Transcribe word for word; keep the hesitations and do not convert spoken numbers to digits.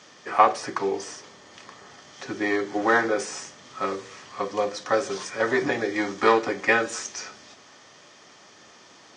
obstacles to the awareness of, of love's presence. Everything that you've built against